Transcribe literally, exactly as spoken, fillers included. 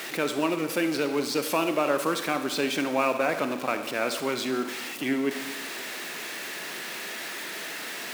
Because one of the things that was fun about our first conversation a while back on the podcast was your you.